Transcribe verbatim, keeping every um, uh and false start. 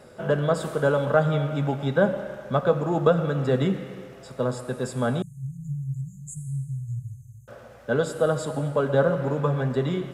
dan masuk ke dalam rahim ibu kita, maka berubah menjadi setelah setetes mani, lalu setelah segumpal darah berubah menjadi